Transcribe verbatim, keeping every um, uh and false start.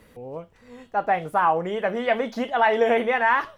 โอ้จะแต่งเสาร์นี้แต่พี่ยังไม่คิดอะไรเลยเนี่ยนะ